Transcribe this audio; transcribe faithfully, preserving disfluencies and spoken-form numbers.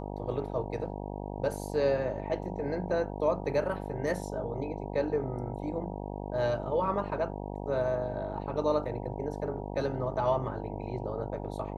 تغلطها وكده. بس آه، حتة إن أنت تقعد تجرح في الناس أو نيجي تتكلم فيهم، آه، هو عمل حاجات آه، حاجات غلط. يعني كان في ناس كانت بتتكلم إن هو تعاون مع الإنجليز لو أنا فاكر صح.